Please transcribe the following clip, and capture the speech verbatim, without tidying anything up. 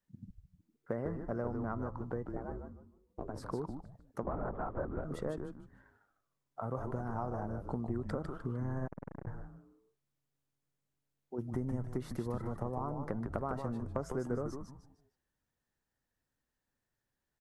فاهم؟ الاقي امي عامله كوبايه لبن بسكوت، طبعا انا تعبان بقى مش قادر. اروح بقى اقعد على الكمبيوتر، يا والدنيا بتشتي بره. طبعا كان طبعا عشان فصل دراسي